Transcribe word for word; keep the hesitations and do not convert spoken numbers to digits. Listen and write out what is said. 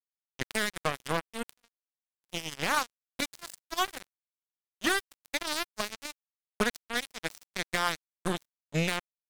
You're hearing about your future? Yeah, we just started. You're in the lady, but it's crazy to see a guy who's never